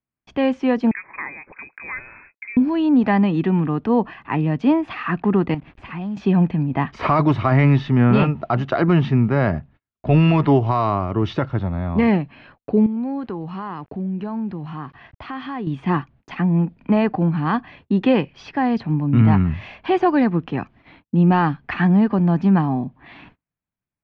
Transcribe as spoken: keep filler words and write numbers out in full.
시대에 쓰여진 후인이라는 이름으로도 알려진 사구로 된 사행시 형태입니다. 사구 사행시면은 네. 아주 짧은 시인데 공무도화로 시작하잖아요. 네. 공무도화, 공경도화, 타하이사, 장내공하 이게 시가의 전부입니다. 음. 해석을 해볼게요. 니마 강을 건너지 마오.